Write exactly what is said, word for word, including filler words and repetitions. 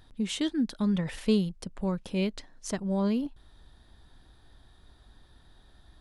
You shouldn't underfeed the poor kid, said Wally.